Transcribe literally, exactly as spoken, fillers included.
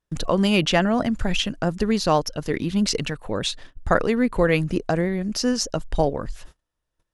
only a general impression of the result of their evening's intercourse, partly recording the utterances of Polwarth.